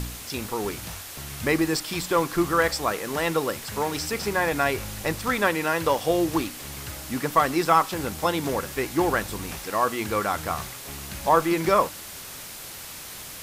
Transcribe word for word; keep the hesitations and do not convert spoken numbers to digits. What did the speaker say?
per week. Maybe this Keystone Cougar X Lite and Land O'Lakes for only sixty-nine dollars a night and three ninety-nine the whole week. You can find these options and plenty more to fit your rental needs at R V and go dot com. R V and Go.